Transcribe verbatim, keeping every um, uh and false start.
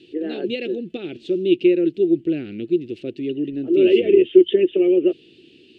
No, mi era comparso a me che era il tuo compleanno, quindi ti ho fatto gli auguri in anticipo. Allora ieri è successa una cosa